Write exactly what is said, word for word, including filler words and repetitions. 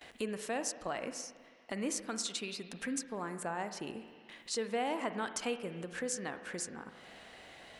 In the first place, and this constituted the principal anxiety, Javert had not taken the prisoner prisoner.